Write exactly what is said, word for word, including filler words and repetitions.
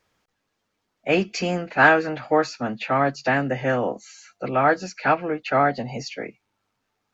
Eighteen thousand horsemen charged down the hills, the largest cavalry charge in history.